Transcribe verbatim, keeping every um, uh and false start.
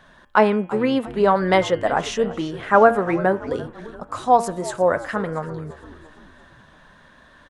I am grieved beyond measure that I should be, however remotely, a cause of this horror coming on you.